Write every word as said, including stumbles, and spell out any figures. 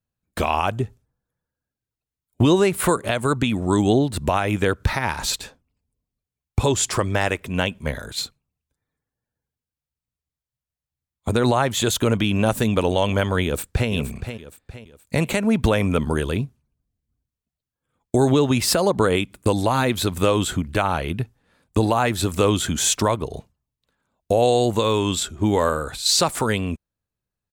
God? Will they forever be ruled by their past, post-traumatic nightmares? Are their lives just going to be nothing but a long memory of pain? And can we blame them, really? Or will we celebrate the lives of those who died, the lives of those who struggle, all those who are suffering